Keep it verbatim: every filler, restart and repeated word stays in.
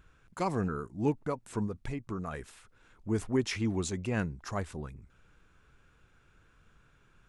Governor looked up from the paper knife with which he was again trifling.